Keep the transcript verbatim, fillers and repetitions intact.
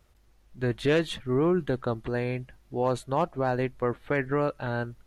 The judge ruled the complaint was not valid per federal and